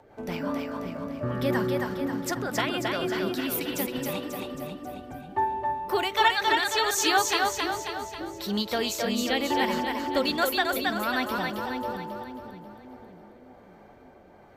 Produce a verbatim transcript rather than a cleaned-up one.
だよだよだよけどけどけどちょっとダイエットを振り切りすぎちゃってこれからの話をしようか君と一緒にいられるなら鳥のスタって思わないけど